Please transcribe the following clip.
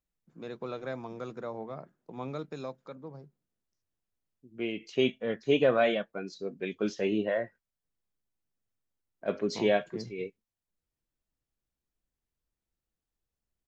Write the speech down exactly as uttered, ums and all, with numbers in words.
मेरे को लग रहा है मंगल ग्रह होगा, तो मंगल पे लॉक कर दो भाई। भी ठीक ठीक है भाई, आपका आंसर बिल्कुल सही है। अब पूछिए, आप ओके। पूछिए।